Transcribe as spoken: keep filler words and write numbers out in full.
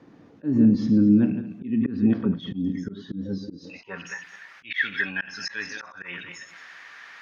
Azal snemmer irgazen iqeddcen deg tussna-s n seḥkayat, icudden ar tutlayt taqbaylit.